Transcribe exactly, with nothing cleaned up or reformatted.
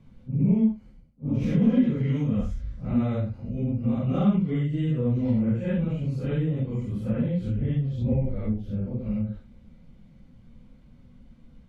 Ну, чего это у нас? А, нам, по идее, должно облегчать наше настроение то, что страница, к сожалению, снова коррупция. Вот она.